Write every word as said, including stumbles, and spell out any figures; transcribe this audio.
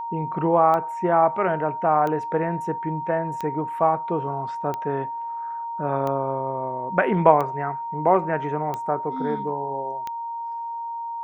in Croazia, però in realtà le esperienze più intense che ho fatto sono state eh, beh, in Bosnia. In Bosnia ci sono stato, Mm. credo,